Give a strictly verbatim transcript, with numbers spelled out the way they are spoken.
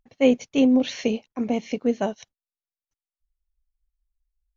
Heb ddeud dim wrthi am beth ddigwyddodd.